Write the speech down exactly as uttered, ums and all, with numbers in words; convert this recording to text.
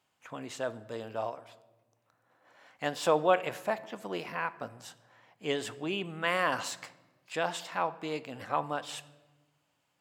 twenty-seven billion dollars. And so what effectively happens is we mask just how big and how much